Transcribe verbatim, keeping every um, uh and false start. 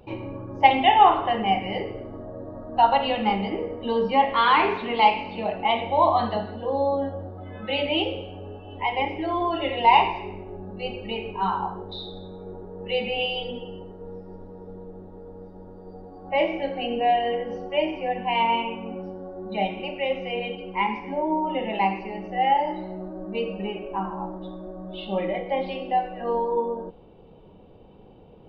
Center of the navel. Cover your navel. Close your eyes. Relax your elbow on the floor. Breathe in and then slowly relax with breath out. Breathe in. Press the fingers. Press your hands. Gently press it and slowly relax yourself with breath out. Shoulder touching the floor.